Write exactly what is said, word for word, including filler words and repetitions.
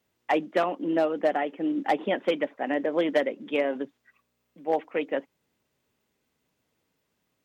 I don't know that I can, I can't say definitively that it gives Wolf Creek a